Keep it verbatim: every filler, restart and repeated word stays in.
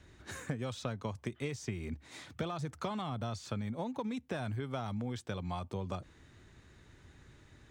jossain kohti esiin. Pelasit Kanadassa, niin onko mitään hyvää muistelmaa tuolta